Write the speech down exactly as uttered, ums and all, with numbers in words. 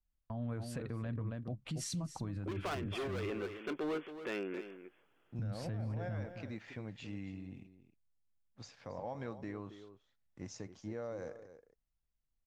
Então eu, sei, eu lembro, lembro pouquíssima coisa. We find joy in the simplest things. Não, não, sei, não é não. Aquele filme de... Você fala, oh meu Deus, esse aqui é...